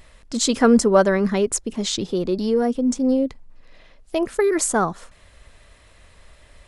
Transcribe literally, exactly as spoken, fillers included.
Did she come to Wuthering Heights because she hated you? I continued. Think for yourself.